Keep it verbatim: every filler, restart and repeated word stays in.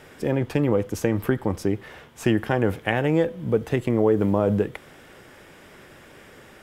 and attenuate the same frequency. So you're kind of adding it, but taking away the mud that